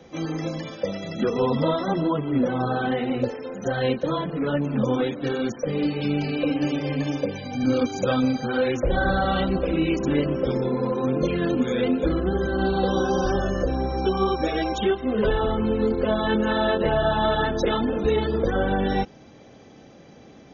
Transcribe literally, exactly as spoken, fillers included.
độ hóa muôn loài, giải thoát luân hồi từ sinh. Ngược dòng thời gian khi duyên tù như nguyện ước, tu bền trước lâm Canada trong viên thầy.